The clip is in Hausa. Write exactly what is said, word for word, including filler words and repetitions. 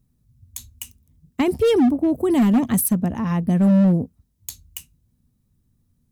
An fi yin bukukuwan ran Asabar a garinmu.